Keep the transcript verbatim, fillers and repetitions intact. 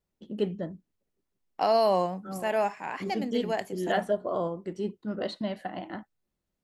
جدا. اه اه، بصراحة احلى من جديد دلوقتي بصراحة. للأسف، اه جديد مبقاش نافع يعني.